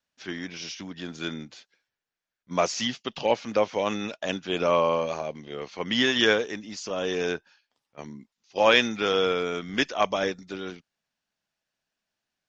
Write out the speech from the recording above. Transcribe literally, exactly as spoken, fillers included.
für jüdische Studien sind massiv betroffen davon. Entweder haben wir Familie in Israel, ähm, Freunde, Mitarbeitende,